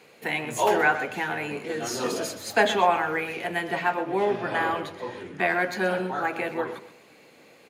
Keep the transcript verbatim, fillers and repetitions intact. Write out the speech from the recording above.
things throughout the county is just a special honoree, and then to have a world-renowned baritone like Edward